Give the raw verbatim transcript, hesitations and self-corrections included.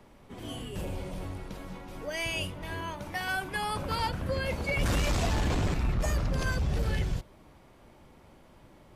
Wait, no, no, no, popcorn chicken! The popcorn!